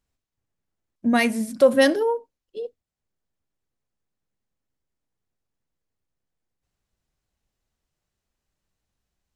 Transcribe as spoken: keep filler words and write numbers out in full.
Mas tô vendo. e-